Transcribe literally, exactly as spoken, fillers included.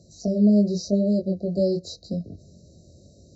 самые дешевые попугайчики.